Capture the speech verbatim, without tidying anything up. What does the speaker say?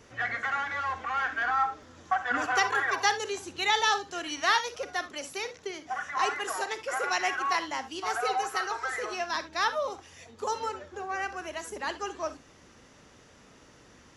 No están respetando ni siquiera las autoridades que están presentes. Hay personas que se van a quitar la vida si el desalojo se lleva a cabo. ¿Cómo no van a poder hacer algo el gobierno?